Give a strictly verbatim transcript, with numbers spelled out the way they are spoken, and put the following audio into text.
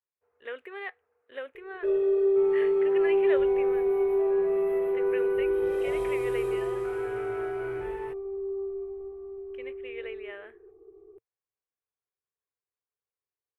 La última, la última, creo que no dije la última. Te pregunté quién escribió la Ilíada. ¿Quién escribió la Ilíada?